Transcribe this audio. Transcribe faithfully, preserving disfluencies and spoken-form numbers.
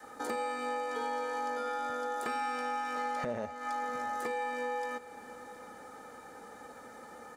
Hehe.